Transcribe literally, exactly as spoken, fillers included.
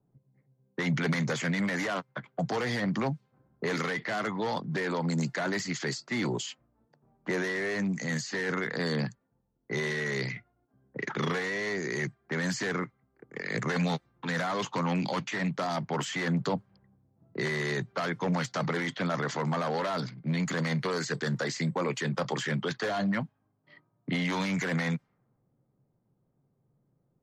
de implementación inmediata, como por ejemplo el recargo de dominicales y festivos, que deben eh, ser eh, eh, re, eh, deben ser eh, remunerados con un ochenta por ciento, eh, tal como está previsto en la reforma laboral, un incremento del setenta y cinco al ochenta por ciento este año y un incremento